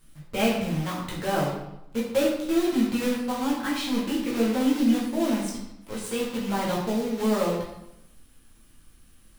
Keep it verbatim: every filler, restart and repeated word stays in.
Beg him not to go. If they kill you, dear fawn, I shall be your lane in your forest, forsaken by the whole world.